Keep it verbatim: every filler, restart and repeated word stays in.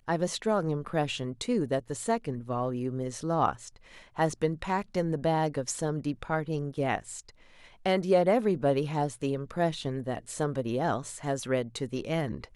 I've a strong impression, too, that the second volume is lost, has been packed in the bag of some departing guest, and yet everybody has the impression that somebody else has read to the end.